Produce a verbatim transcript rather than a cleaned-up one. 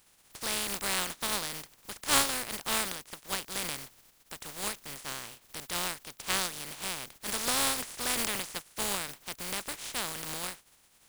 plain brown holland with collar and armlets of white linen, but to Wharton's eye the dark Italian head and the long slenderness of form had never shown more